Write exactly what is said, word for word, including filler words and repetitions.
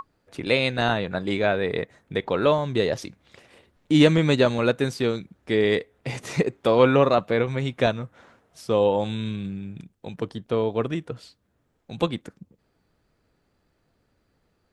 chilena, hay una liga de, de Colombia y así. Y a mí me llamó la atención que este, todos los raperos mexicanos son un poquito gorditos. Un poquito.